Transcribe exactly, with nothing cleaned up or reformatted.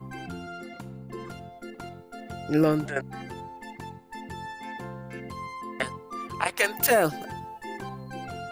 London. I can tell.